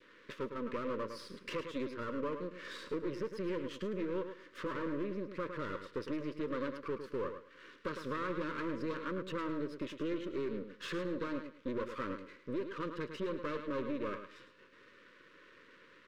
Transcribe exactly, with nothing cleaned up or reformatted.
Ich wollte dann gerne was Catchiges haben wollten. Und ich sitze hier im Studio vor einem riesigen Plakat. Das lese ich dir mal ganz kurz vor. Das war ja ein sehr antörnendes Gespräch eben. Schönen Dank, lieber Frank. Wir kontaktieren bald mal wieder.